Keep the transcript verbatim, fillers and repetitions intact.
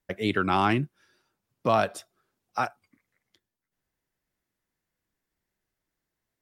like eight or nine. But I,